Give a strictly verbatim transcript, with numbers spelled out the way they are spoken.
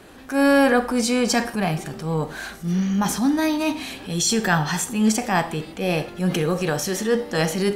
ひゃくろくじゅう弱ぐらいだと、うん、まあそんなにねいっしゅうかんファスティングしたからって言ってよんキロごキロスルスルっと痩せるっ